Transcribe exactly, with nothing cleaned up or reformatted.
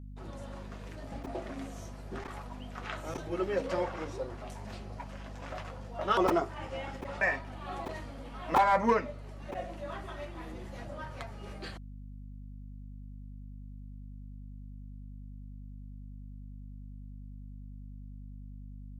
Marabouin.